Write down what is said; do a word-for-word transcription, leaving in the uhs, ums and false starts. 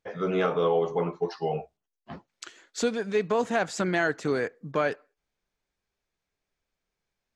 better than the other or was one touch wrong. So they both have some merit to it, but